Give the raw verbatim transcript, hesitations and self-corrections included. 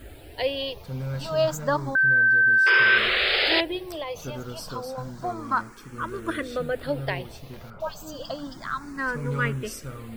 ꯑꯩ ꯌꯨ ꯑꯦꯁꯗ ꯗ꯭ꯔꯥꯏꯚꯤꯡ ꯂꯥꯏꯁꯦꯟꯁꯀꯤ ꯊꯧꯑꯣꯡ ꯄꯨꯝꯕ ꯑꯃꯨꯛ ꯍꯟꯕ ꯃꯊꯧ ꯇꯥꯏ꯫ ꯃꯁꯤ ꯑꯩ ꯌꯥꯝꯅ ꯅꯨꯡꯉꯥꯏꯇꯦ꯫